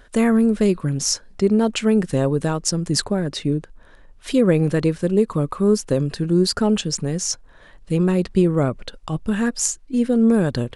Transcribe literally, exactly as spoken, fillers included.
daring vagrants did not drink there without some disquietude, fearing that if the liquor caused them to lose consciousness, they might be robbed or perhaps even murdered.